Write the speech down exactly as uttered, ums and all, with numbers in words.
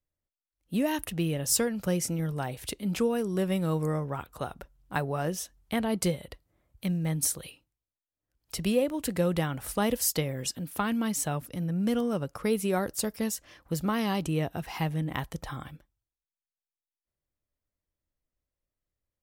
You have to be at a certain place in your life to enjoy living over a rock club. I was, and I did, immensely. To be able to go down a flight of stairs and find myself in the middle of a crazy art circus was my idea of heaven at the time.